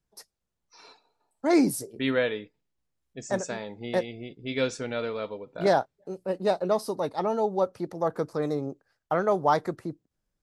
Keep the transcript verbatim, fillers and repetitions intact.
crazy. Be ready. It's and, insane. He, and, he he goes to another level with that. Yeah, yeah, and also like I don't know what people are complaining. I don't know why could people